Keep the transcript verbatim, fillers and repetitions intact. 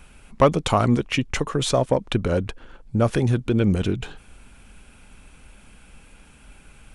By the time that she took herself up to bed, nothing had been emitted.